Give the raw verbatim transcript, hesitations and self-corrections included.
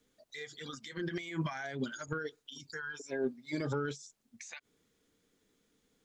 if it was given to me by whatever ethers or the universe,